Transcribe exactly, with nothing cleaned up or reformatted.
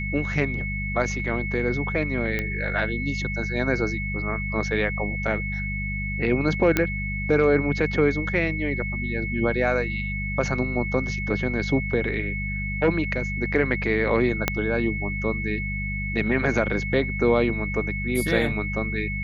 un genio, básicamente eres un genio, eh, al, al inicio te enseñan eso, así que pues no, no sería como tal eh, un spoiler, pero el muchacho es un genio y la familia es muy variada y pasan un montón de situaciones súper eh, cómicas, de, créeme que hoy en la actualidad hay un montón de, de memes al respecto, hay un montón de clips, hay un Sí. montón de